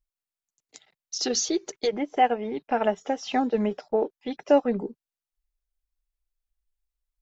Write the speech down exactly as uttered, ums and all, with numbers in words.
Ce site est desservi par la station de métro Victor Hugo.